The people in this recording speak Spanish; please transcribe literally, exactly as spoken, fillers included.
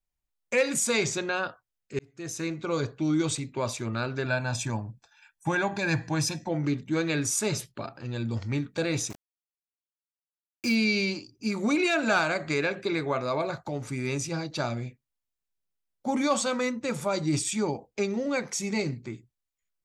El CESNA, este Centro de Estudio Situacional de la Nación, fue lo que después se convirtió en el CESPA en el dos mil trece. Y, y William Lara, que era el que le guardaba las confidencias a Chávez, curiosamente falleció en un accidente